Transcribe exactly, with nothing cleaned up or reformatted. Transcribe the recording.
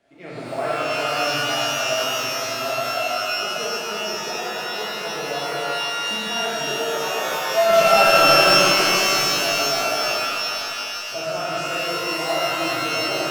You know, the wire